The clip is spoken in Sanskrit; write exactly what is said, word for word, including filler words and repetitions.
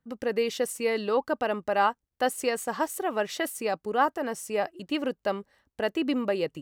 प्रदेशस्य लोकपरम्परा तस्य सहस्रवर्षस्य पुरातनस्य इतिवृत्तं प्रतिबिम्बयति।